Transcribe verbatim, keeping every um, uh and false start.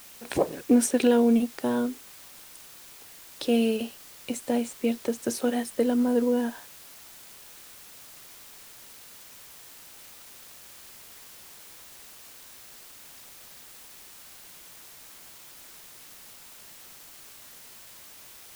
no ser la única que está despierta a estas horas de la madrugada.